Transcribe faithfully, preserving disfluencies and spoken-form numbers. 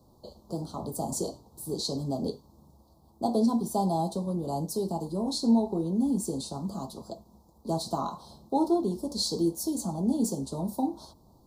更好的展现自身的能力。那本场比赛呢，中国女篮最大的优势莫过于内线双塔组合。要知道啊，波多黎各的实力最强的内线中锋